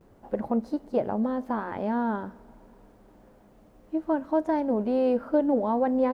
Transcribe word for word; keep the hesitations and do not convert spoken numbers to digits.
เป็นคนขี้เกียจแล้วมาสายอ่ะพี่เฟิร์นเข้าใจหนูดีคือหนูอะวันนี้